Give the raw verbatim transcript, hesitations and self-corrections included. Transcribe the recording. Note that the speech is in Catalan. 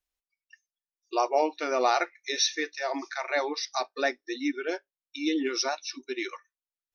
La volta de l'arc és feta amb carreus a plec de llibre i enllosat superior.